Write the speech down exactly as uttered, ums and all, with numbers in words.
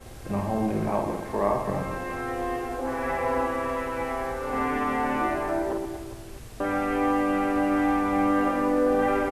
and a whole new outlook for opera.